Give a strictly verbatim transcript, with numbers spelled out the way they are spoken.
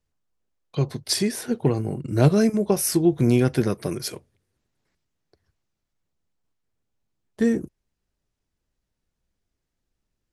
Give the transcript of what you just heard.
あと、小さい頃あの、長芋がすごく苦手だったんですよ。で、